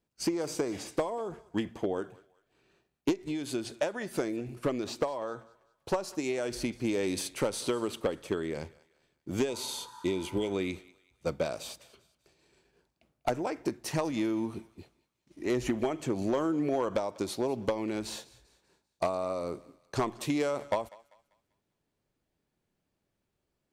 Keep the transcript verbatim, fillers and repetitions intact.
C S A STAR report, it uses everything from the STAR plus the A I C P A's trust service criteria. This is really the best. I'd like to tell you, if you want to learn more about this little bonus, uh, CompTIA offers